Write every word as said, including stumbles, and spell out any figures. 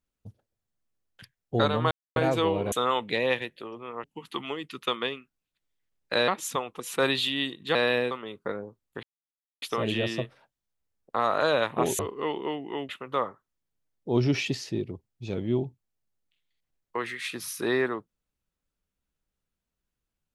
Pô, Cara, não me mas, lembro mas eu. agora. Ação, guerra e tudo. Eu curto muito também. É ação, tá? Séries de, de ação também, cara. Questão Série de ação. de. Ah, é, O, ação. Eu, eu, eu, eu, gosto muito da- o Justiceiro, já viu? O Justiceiro.